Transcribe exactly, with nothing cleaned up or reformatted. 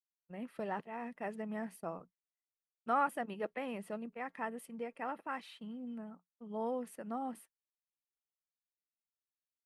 né? Foi lá pra casa da minha sogra. Nossa, amiga, pensa, eu limpei a casa assim, dei aquela faxina, louça, nossa.